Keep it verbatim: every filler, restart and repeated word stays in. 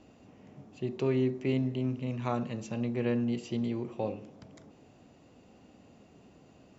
Sitoh Yih Pin Lim Peng Han and Sandrasegaran Sidney Woodhull